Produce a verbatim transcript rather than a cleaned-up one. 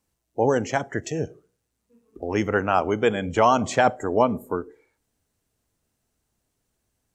Well, we're in chapter two. Believe it or not, we've been in John chapter one for